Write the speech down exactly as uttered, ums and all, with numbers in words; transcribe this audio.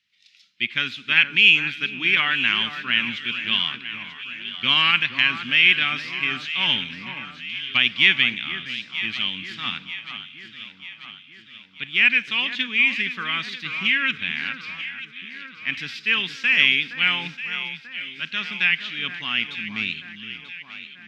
Because that means that we are now friends with God. God has made us his own by giving us his own Son. But yet it's all too easy for us to hear that and to still say, well, that doesn't actually apply to me.